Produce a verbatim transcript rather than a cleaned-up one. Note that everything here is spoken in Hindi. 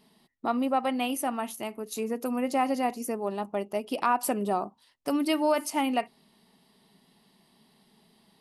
मम्मी पापा नहीं समझते हैं कुछ चीजें, तो मुझे चाचा चाची से बोलना पड़ता है कि आप समझाओ। तो मुझे वो अच्छा नहीं लगता।